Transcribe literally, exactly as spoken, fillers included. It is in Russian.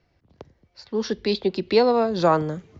слушать песню кипелова жанна